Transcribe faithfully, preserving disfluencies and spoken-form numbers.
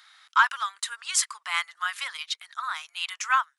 I belong to a musical band in my village and I need a drum.